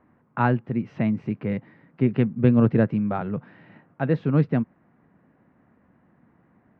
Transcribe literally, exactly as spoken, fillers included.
altri sensi che, che, che vengono tirati in ballo. Adesso noi stiamo